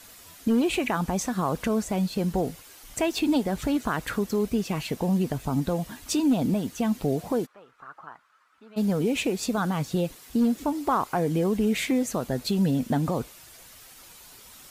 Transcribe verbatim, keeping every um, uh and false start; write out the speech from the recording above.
纽约市长白思豪周三宣布，灾区内的非法出租地下室公寓的房东今年内将不会被罚款，因为纽约市希望那些因风暴而流离失所的居民能够